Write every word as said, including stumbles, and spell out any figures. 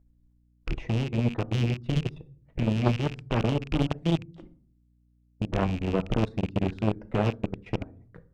Чего объединить? Живет второй половинки. Данный вопрос интересует каждого человека.